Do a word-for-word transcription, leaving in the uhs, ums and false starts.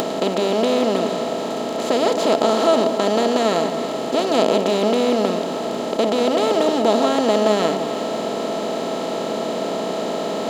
aduonu enum. Sɛ yɛkyɛ ɔham anan a, yɛnya aduonu enum. Aduonu enum bɔ ho anan a,